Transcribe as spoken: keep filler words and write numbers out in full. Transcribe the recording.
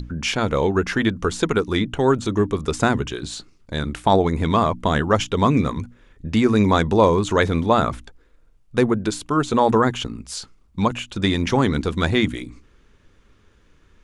Shadow retreated precipitately towards a group of the savages, and following him up, I rushed among them, dealing my blows right and left. They would disperse in all directions, much to the enjoyment of Mehavi.